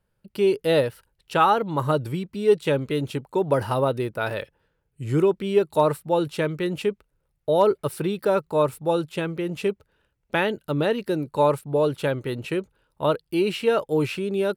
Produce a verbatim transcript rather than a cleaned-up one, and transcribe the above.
के एफ़ चार महाद्वीपीय चैंपियनशिप को बढ़ावा देता है, यूरोपीय korfball championship, all Africa korfball championship, pan American korfball championship और एशिया ओशिनिया